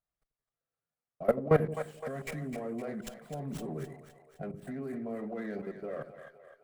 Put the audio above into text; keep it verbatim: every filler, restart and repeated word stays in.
I went, stretching my legs clumsily and feeling my way in the dark.